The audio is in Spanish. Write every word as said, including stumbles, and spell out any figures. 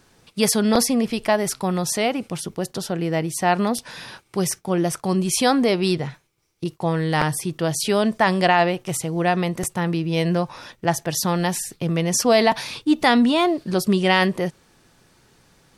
Y eso no significa desconocer y, por supuesto, solidarizarnos pues con la condición de vida y con la situación tan grave que seguramente están viviendo las personas en Venezuela y también los migrantes.